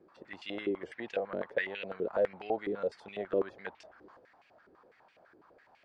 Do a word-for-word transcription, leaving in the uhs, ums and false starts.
die ich je gespielt habe in meiner Karriere, mit einem Bogie, das Turnier, glaube ich, mit